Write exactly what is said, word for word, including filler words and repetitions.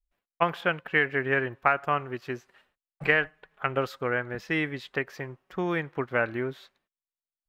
function created here in Python, which is get underscore M A C, which takes in two input values.